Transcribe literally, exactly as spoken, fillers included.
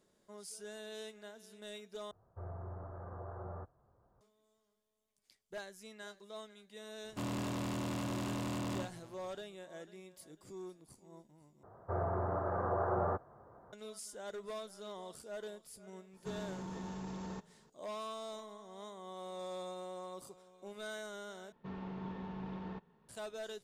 حسین از میدان بعضی نقلا میگه گهواره علی تکون خون هنوز سرباز آخرت مونده. آخ اومد خبر